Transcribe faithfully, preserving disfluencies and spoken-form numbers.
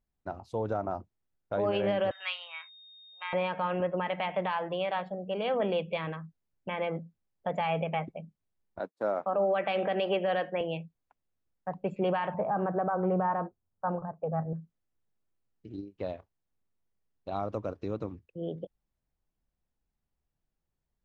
ना सो जाना, कभी कोई मेरा जरूरत इंतजार। नहीं है। मैंने अकाउंट में तुम्हारे पैसे डाल दिए राशन के लिए, वो लेते आना। मैंने बचाए थे पैसे। अच्छा। और ओवर टाइम करने की जरूरत नहीं है। बस पिछली बार से अब मतलब अगली बार अब कम खर्चे करना। ठीक है, प्यार तो करती हो तुम। ठीक है।